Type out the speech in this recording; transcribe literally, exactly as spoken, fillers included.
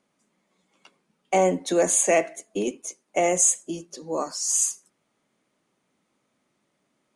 and to accept it as it was.